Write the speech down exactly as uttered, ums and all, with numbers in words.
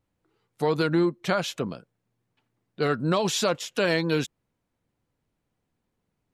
for the New Testament. There's no such thing as